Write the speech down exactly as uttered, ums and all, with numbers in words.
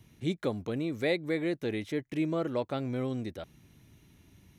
ही company वेगवेगळे तरेचे trimmer लोकांक मेळोवन दिता.